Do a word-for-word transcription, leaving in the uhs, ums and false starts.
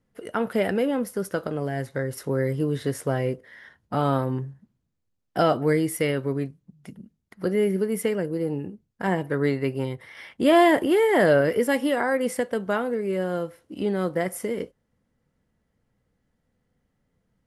Okay, maybe I'm still stuck on the last verse where he was just like, um, uh, where he said, where we, d- what did he, what did he say? Like we didn't. I have to read it again. Yeah, yeah. It's like he already set the boundary of, you know, that's it.